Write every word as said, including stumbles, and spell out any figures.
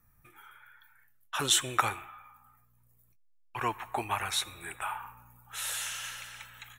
한순간 얼어붙고 말았습니다.